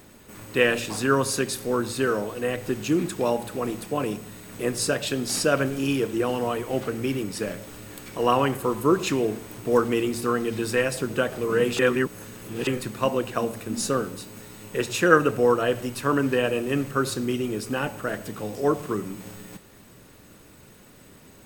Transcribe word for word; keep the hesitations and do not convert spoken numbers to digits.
dash zero six four zero, enacted June twelfth, twenty twenty, and Section seven E of the Illinois Open Meetings Act, allowing for virtual board meetings during a disaster declaration relating to public health concerns. As chair of the board, I have determined that an in-person meeting is not practical or prudent,